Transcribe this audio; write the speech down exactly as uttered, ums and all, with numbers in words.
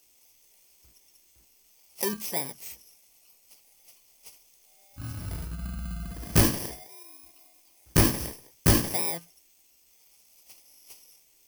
eight cents. Five.